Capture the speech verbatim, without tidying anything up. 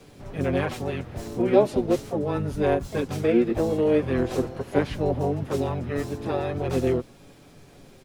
internationally. We also look for ones that, that made Illinois their sort of professional home for long periods of time, whether they were